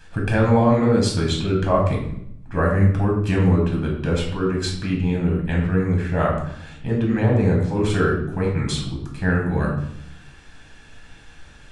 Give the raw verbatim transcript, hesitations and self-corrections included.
For ten long minutes they stood talking, driving poor Gimlet to the desperate expedient of entering the shop and demanding a closer acquaintance with Cairngorm.